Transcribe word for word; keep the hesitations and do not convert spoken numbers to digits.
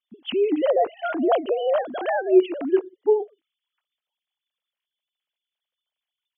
qui descend de la guerre dans la région de Pau.